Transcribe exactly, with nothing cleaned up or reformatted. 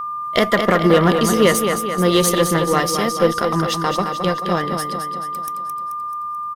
Эта проблема известна, но есть разногласия только о масштабах и актуальности.